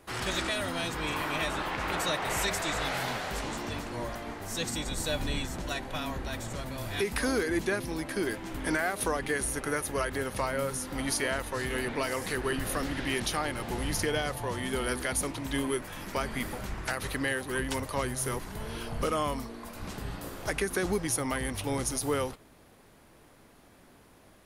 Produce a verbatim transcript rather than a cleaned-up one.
Because it kind of reminds me, I mean, it has a, it's like a sixties influence, I think, or sixties or seventies, Black Power, Black Struggle. Afro. It could, it definitely could. And the Afro, I guess, because that's what identify us. When you see Afro, you know, you're black. I don't care where you're from, you could be in China, but when you see an Afro, you know, that's got something to do with black people, African Americans, whatever you want to call yourself. But um, I guess that would be some of my influence as well.